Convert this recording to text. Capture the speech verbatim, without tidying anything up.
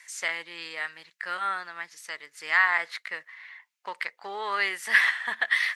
série americana, mais de série asiática, qualquer coisa.